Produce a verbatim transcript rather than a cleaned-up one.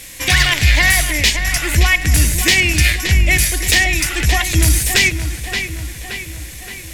Got a habit, it's like a disease. It pertains to crushing them seats.